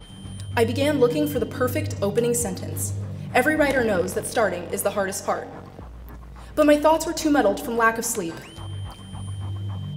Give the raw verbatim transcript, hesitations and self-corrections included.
I began looking for the perfect opening sentence. Every writer knows that starting is the hardest part. But my thoughts were too muddled from lack of sleep.